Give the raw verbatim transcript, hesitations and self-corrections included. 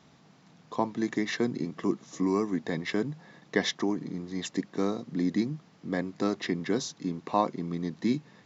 complications include fluid retention gastrointestinal bleeding mental changes impaired immunity